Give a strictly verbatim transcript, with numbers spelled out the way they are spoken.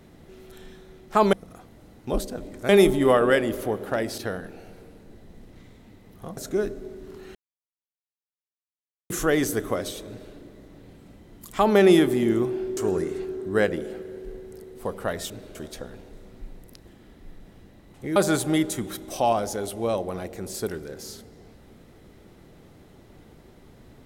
How many, most of you, how many of you are ready for Christ's turn? Oh, that's good. Rephrase the question. How many of you are truly ready for Christ's return? It causes me to pause as well when I consider this.